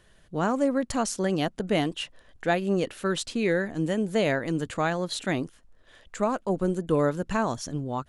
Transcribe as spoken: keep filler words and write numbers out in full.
While they were tussling at the bench, dragging it first here and then there in the trial of strength, Trot opened the door of the palace and walked